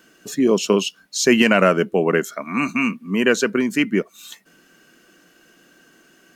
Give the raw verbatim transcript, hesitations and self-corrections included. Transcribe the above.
ociosos se llenará de pobreza. Mm-hmm. Mira ese principio.